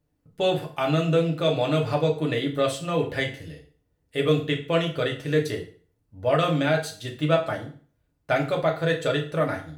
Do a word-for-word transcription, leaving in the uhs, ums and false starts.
ପୋଭ୍ ଆନନ୍ଦଙ୍କ ମନୋଭାବକୁ ନେଇ ପ୍ରଶ୍ନ ଉଠାଇଥିଲେ ଏବଂ ଟିପ୍ପଣୀ କରିଥିଲେ ଯେ ବଡ଼ ମ୍ୟାଚ୍ ଜିତିବା ପାଇଁ ତାଙ୍କ ପାଖରେ ଚରିତ୍ର ନାହିଁ ।